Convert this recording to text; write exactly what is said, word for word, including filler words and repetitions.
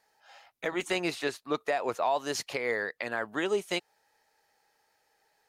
everything is just looked at with all this care. And I really think